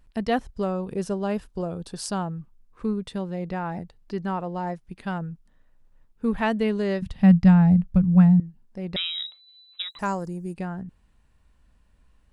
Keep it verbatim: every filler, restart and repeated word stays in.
A death blow is a life blow to some, who till they died did not alive become, who had they lived had died, but when they died, mortality begun.